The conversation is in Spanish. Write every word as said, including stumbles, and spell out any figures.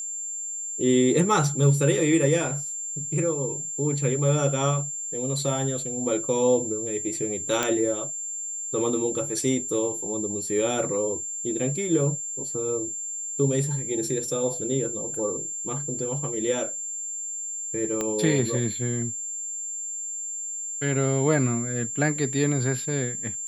Y es más, me gustaría vivir allá. Quiero, pucha, yo me veo acá en unos años en un balcón de un edificio en Italia, tomándome un cafecito, fumándome un cigarro y tranquilo. O sea, tú me dices que quieres ir a Estados Unidos, ¿no? Por más que un tema familiar, pero Sí, sí, no. sí. Pero bueno, el plan que tienes ese es